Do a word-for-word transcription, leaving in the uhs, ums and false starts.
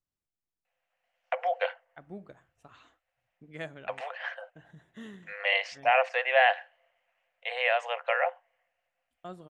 أبوجا. أبوجا صح، جامد. أبوجا. ماشي. تعرف تقولي بقى ايه هي أصغر قارة؟ أصغر